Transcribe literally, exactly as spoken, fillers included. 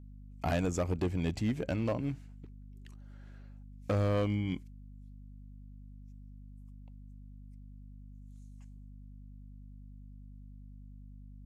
eine Sache definitiv ändern. Ähm,